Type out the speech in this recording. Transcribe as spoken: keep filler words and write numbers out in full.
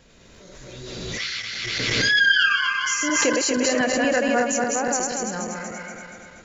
снукер чемпионат мира двадцать двадцать финал.